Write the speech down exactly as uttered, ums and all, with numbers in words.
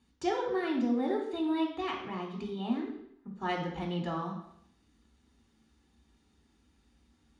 "Don't mind a little thing like that, Raggedy Ann," replied the penny doll.